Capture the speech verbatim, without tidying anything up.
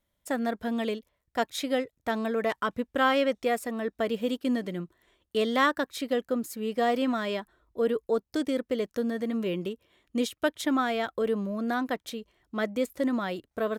സന്ദർഭങ്ങളിൽ കക്ഷികൾ തങ്ങളുടെ അഭിപ്രായവ്യത്യാസങ്ങൾ പരിഹരിക്കുന്നതിനും എല്ലാ കക്ഷികൾക്കും സ്വീകാര്യമായ ഒരു ഒത്തുതീർപ്പിലെത്തുന്നതിനും വേണ്ടി നിഷ്പക്ഷമായ ഒരു മൂന്നാം കക്ഷി മധ്യസ്ഥനുമായി പ്രവർ